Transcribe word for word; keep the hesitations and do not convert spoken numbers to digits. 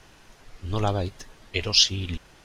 Nolabait, erosi hil